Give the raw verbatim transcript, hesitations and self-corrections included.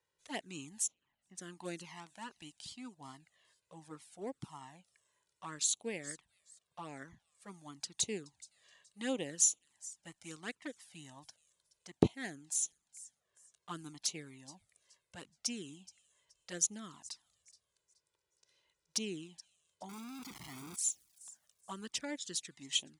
that means is I'm going to have that be Q one over four pi r squared r from one to two. Notice that the electric field depends on the material, but D does not. D only depends on the charge distribution.